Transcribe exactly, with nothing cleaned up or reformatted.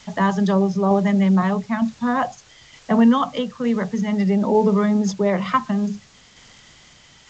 one thousand dollars lower than their male counterparts. And we're not equally represented in all the rooms where it happens.